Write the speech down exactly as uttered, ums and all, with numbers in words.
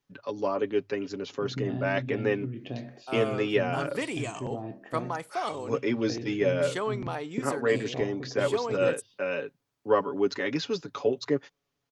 a lot of good things in his first game back, and then in the uh, a video from my phone, well, it was the uh, showing my username, not Raiders game because that was the uh, Robert Woods game. I guess it was the Colts game.